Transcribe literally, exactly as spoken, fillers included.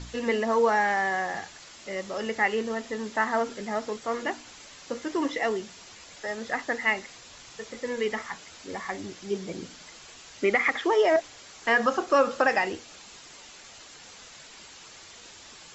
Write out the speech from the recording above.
الفيلم اللي هو بقولك عليه اللي هو الفيلم بتاع هوا الهوا سلطان ده، قصته مش قوي، مش احسن حاجه، بس الفيلم بيضحك بيضحك جدا، بيضحك شويه. انا اتبسطت وانا بتفرج عليه.